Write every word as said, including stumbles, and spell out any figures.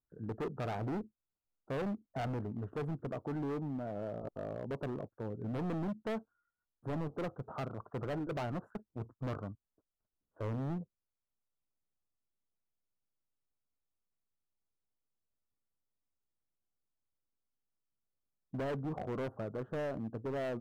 اللي تقدر عليه، فاهم؟ اعمله، مش لازم تبقى كل يوم آه، آه، بطل الابطال. المهم ان انت زي ما قلت لك تتحرك، تتغلب على نفسك وتتمرن، فاهمني؟ ده دي خرافة يا باشا، انت كده